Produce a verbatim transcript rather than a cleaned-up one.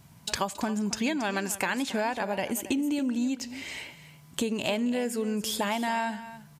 drauf konzentrieren, weil man es gar nicht hört, aber da ist in dem Lied gegen Ende so ein kleiner